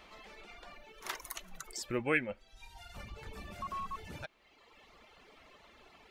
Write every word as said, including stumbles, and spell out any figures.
Spróbujmy.